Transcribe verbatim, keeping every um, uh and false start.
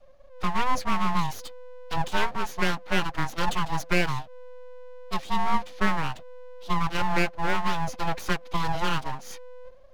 The rules were released, and countless route predators entered his body. If he moved forward, he would unlock more rings and accept the inheritance.